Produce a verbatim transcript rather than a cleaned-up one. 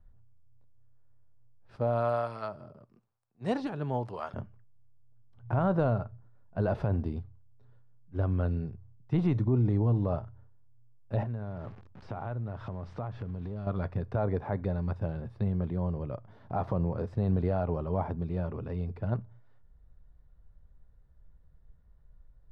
فنرجع لموضوعنا. هذا الأفندي لما تيجي تقول لي والله احنا سعرنا خمسة عشر مليار لكن التارجت حقنا مثلا اثنين مليون ولا عفوا اثنين مليار ولا واحد مليار ولا ايا كان،